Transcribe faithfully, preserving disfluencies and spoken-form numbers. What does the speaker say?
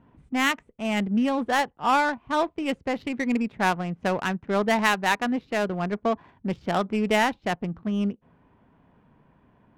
snacks and meals that are healthy, especially if you're going to be traveling. So I'm thrilled to have back on the show the wonderful Michelle Dudash, Chef and Clean.